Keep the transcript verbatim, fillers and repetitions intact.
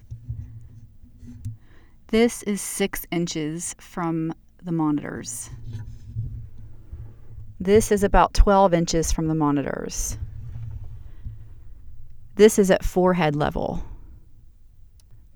This is six inches from the monitors. This is about twelve inches from the monitors. This is at forehead level.